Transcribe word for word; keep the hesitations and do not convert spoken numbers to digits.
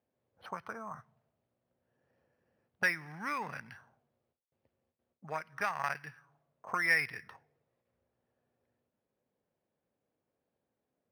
That's what they are. They ruin what God created.